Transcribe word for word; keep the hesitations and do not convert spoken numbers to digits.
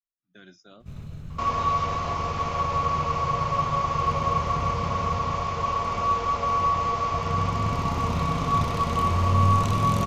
The result